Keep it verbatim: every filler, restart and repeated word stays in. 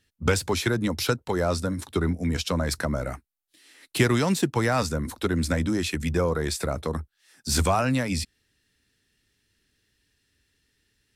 bezpośrednio przed pojazdem, w którym umieszczona jest kamera. Kierujący pojazdem, w którym znajduje się wideorejestrator, zwalnia i